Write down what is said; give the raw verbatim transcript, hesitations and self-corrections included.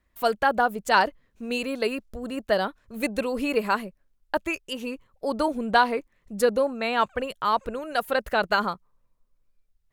ਸਫ਼ਲਤਾ ਦਾ ਵਿਚਾਰ ਮੇਰੇ ਲਈ ਪੂਰੀ ਤਰ੍ਹਾਂ ਵਿਦਰੋਹੀ ਰਿਹਾ ਹੈ ਅਤੇ ਇਹ ਉਦੋਂ ਹੁੰਦਾ ਹੈ ਜਦੋਂ ਮੈਂ ਆਪਣੇ ਆਪ ਨੂੰ ਨਫ਼ਰਤ ਕਰਦਾ ਹਾਂ।